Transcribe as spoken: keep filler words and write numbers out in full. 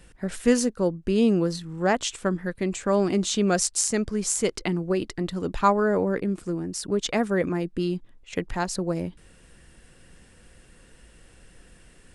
Her physical being was wrenched from her control, and she must simply sit and wait until the power or influence, whichever it might be, should pass away.